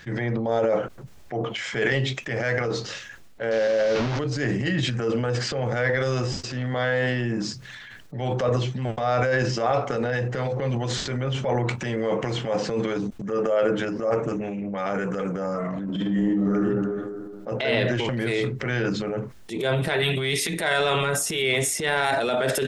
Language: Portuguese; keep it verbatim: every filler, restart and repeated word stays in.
vem de uma área um pouco diferente, que tem regras, é, não vou dizer rígidas, mas que são regras assim mais voltadas para uma área exata, né? Então, quando você mesmo falou que tem uma aproximação do, da, da área de exatas numa área da, da, de até é, me deixa meio surpreso, né? Digamos que a linguística ela é uma ciência, ela é bastante